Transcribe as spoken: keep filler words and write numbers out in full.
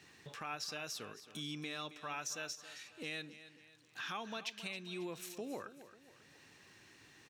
process or email process, and how much can you afford?